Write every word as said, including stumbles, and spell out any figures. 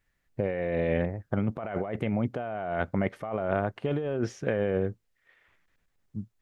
É, no Paraguai tem muita, como é que fala? Aqueles, é,